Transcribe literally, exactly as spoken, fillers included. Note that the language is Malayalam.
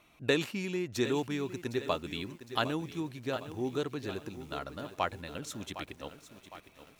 ഡൽഹിയിലെ ജലോപയോഗത്തിന്റെ പകുതിയും അനൗദ്യോഗിക ഭൂഗർഭജലത്തിൽ നിന്നാണെന്ന് പഠനങ്ങൾ സൂചിപ്പിക്കുന്നു.